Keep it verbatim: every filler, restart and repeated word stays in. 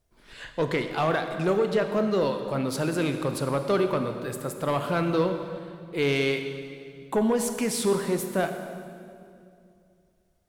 Ok, ahora, luego ya cuando, cuando sales del conservatorio, cuando estás trabajando, eh, ¿cómo es que surge esta